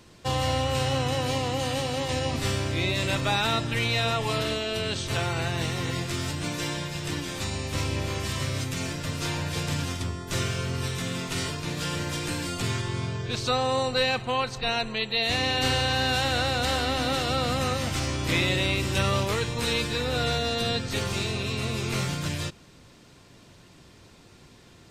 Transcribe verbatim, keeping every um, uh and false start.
In about three hours time, this old airport's got me down. It ain't no earthly good to me.